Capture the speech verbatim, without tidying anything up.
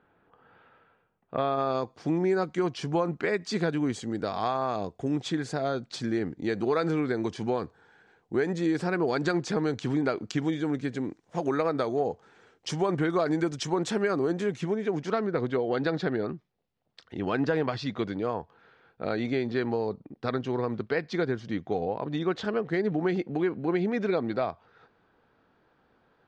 아, 국민학교 주번 배지 가지고 있습니다. 아, 공칠사칠 님. 예, 노란색으로 된 거 주번. 왠지 사람이 완장치 하면 기분이, 나, 기분이 좀 이렇게 좀 확 올라간다고. 주번 별거 아닌데도 주번 차면 왠지 기분이 좀 우쭐합니다. 그죠? 완장 차면. 이 완장의 맛이 있거든요. 아, 이게 이제 뭐, 다른 쪽으로 가면 또 배지가 될 수도 있고. 아무튼 이걸 차면 괜히 몸에, 몸에, 몸에 힘이 들어갑니다.